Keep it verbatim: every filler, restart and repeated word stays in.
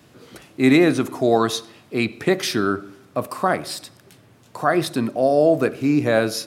It is, of course, a picture of Christ. Christ and all that he has